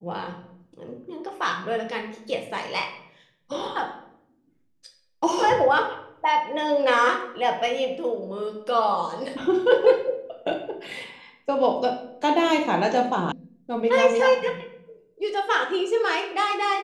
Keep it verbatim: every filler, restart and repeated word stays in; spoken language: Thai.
ว่า งั้น งั้นก็ฝากด้วยแล้วกัน ขี้เกียจใส่แล้ว เพราะว่าแบบ โอ๊ย บอกว่า "แป๊บหนึ่งนะ เดี๋ยวไปหยิบถุงมือก่อน" ก็บอก ก็ ก็ได้ค่ะ น่าจะฝาก ก็ไม่ใกล้ ใช่ ๆ ได้ ยูจะฝากทิ้งใช่ไหม? ได้